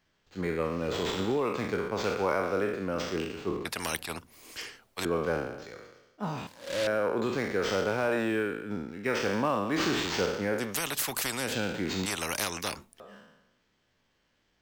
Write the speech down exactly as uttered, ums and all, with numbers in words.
middagen så igår och tänkte passa på att elda lite medan vi skulle till marken. Och det var väldigt ah. eh, och då tänkte jag så här, det här är ju en ganska manlig sysselsättning. Det är väldigt få kvinnor jag känner till som gillar att elda.